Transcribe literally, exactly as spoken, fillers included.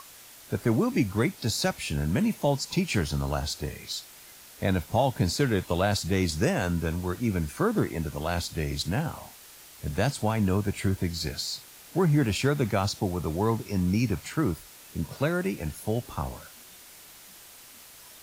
that there will be great deception and many false teachers in the last days. And if Paul considered it the last days then, then we're even further into the last days now. And that's why Know the Truth exists. We're here to share the gospel with a world in need of truth, in clarity and full power.